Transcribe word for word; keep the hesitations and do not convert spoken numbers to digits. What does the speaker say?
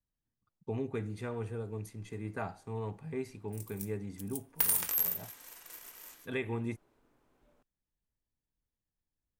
Comunque diciamocela con sincerità, sono paesi comunque in via di sviluppo ancora. Le condizioni